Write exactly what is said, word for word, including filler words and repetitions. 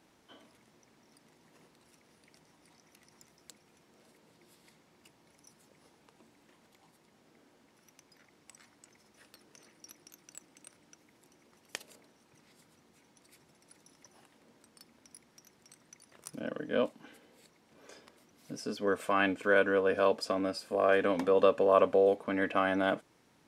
There we go. This is where fine thread really helps on this fly. You don't build up a lot of bulk when you're tying that.